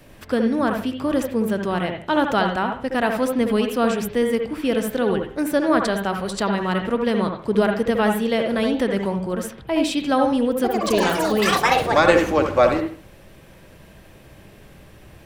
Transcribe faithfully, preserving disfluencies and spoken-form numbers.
că nu ar fi corespunzătoare. Alatalta, pe care a fost nevoit să o ajusteze cu fierăstrăul. Însă nu aceasta a fost cea mai mare problemă. Cu doar câteva zile înainte de concurs, a ieșit la o miuță cu ceilalți băieți. Mare fotbal.